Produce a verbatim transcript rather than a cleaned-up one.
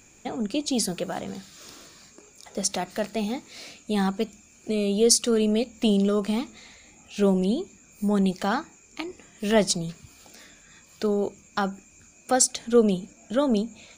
उनकी चीज़ों के बारे में। तो स्टार्ट करते हैं। यहाँ पे ये स्टोरी में तीन लोग हैं, रोमी, मोनिका एंड रजनी। तो अब फर्स्ट रोमी रोमी